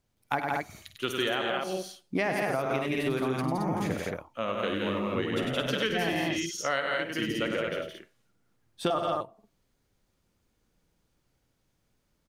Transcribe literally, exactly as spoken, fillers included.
I, I, Just the apples? Yes, but I'll get into it on tomorrow's show. Oh, okay, you want to wait. That's a good tease. All right, good tease. I got you. So,